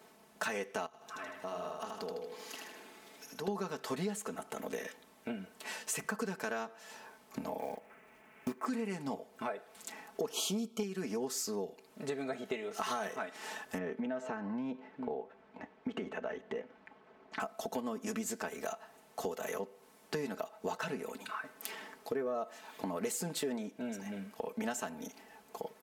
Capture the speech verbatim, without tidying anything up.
変えた、はい、あ, あと動画が撮りやすくなったので、うん、せっかくだからあのウクレレの、はい、を弾いている様子を自分が弾いている様子、はいはい、えー、皆さんにこう、ね、見ていただいて、あ、ここの指使いがこうだよというのが分かるように、はい、これはこのレッスン中にですね、うんうん、こう皆さんにこ